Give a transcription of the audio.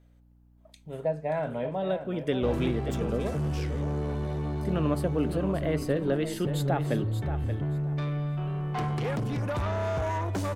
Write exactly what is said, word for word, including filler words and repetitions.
Δεν βγάζει κανένα νόημα, αλλά ακούγεται lovely για τέτοιο λόγο. Την ονομασία που όλοι ξέρουμε, ες ες, δηλαδή Soot Staffel.